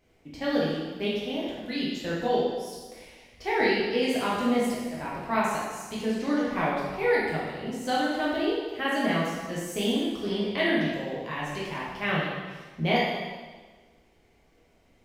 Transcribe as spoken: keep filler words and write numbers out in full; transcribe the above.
utility, they can't reach their goals. Terry is optimistic about the process because Georgia Power's parent company, Southern Company, has announced the same clean energy goal as DeKalb County, net